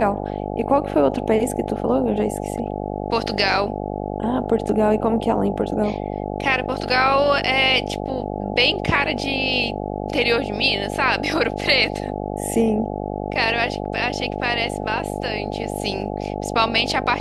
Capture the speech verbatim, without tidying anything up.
E qual que foi o outro país que tu falou? Eu já esqueci. Portugal. Ah, Portugal. E como que é lá em Portugal? Cara, Portugal é, tipo, bem cara de interior de Minas, sabe? Ouro Preto. Sim. Cara, eu acho, achei que parece bastante, assim. Principalmente a parte